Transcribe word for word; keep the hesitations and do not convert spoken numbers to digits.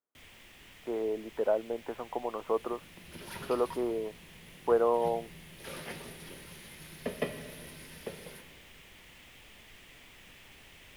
que literalmente son como nosotros, solo que fueron